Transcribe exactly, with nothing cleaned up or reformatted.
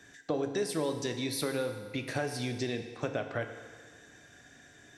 But with this role, did you sort of, because you didn't put that pressure